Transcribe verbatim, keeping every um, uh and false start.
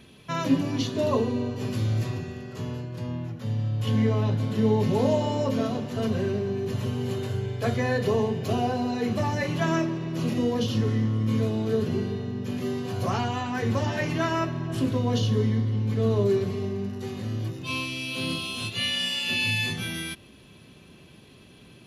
人君は両方だったね。だけどバイバイラ外は白雪の夜、バイバイラ外は白雪の夜。